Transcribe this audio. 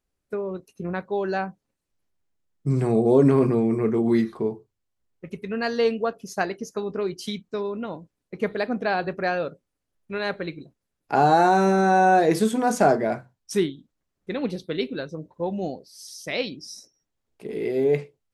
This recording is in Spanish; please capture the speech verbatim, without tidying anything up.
que tiene una cola, No, no, no, no lo ubico. el que tiene una lengua que sale que es como otro bichito, no, el que pelea contra Depredador, no una película. Ah, eso es una saga. Sí, tiene muchas películas, son como seis. ¿Qué?